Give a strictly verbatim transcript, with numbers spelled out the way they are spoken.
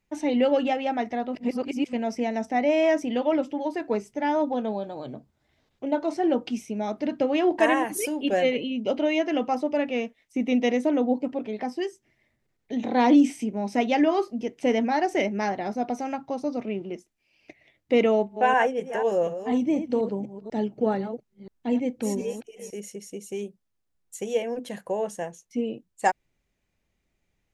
y luego ya había maltrato físico, que no hacían las tareas y luego los tuvo secuestrados. Bueno, bueno, bueno. Una cosa loquísima. Te, te voy a buscar el Ah, nombre y, súper. te- y otro día te lo paso para que si te interesa lo busques porque el caso es rarísimo. O sea, ya luego ya se desmadra, se desmadra. O sea, pasan unas cosas horribles. Pero Pa, hay de todo. hay de todo, tal cual. Hay de Sí, todo. sí, sí, sí, sí. Sí, hay muchas cosas. Sí.